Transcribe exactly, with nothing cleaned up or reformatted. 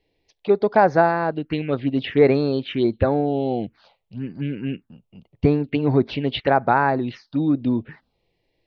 Que eu tô casado, tenho uma vida diferente, então hum, hum, hum, tenho, tenho rotina de trabalho, estudo.